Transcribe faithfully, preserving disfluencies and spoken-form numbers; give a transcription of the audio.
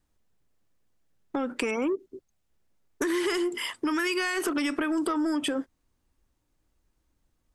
Ok. No me diga eso, que yo pregunto mucho.